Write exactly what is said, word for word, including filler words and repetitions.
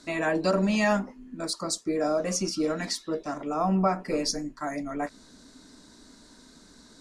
El general dormía, los conspiradores hicieron explotar la bomba que desencadenó la guerra.